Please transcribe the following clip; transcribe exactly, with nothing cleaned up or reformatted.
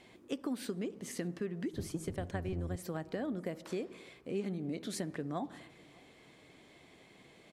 et consommer, parce que c'est un peu le but aussi, c'est faire travailler nos restaurateurs, nos cafetiers et animer tout simplement.